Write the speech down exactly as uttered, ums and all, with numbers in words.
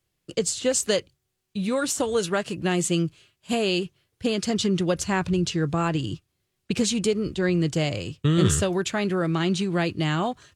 It's just that your soul is recognizing, hey, pay attention to what's happening to your body because you didn't during the day. Mm. And so we're trying to remind you right now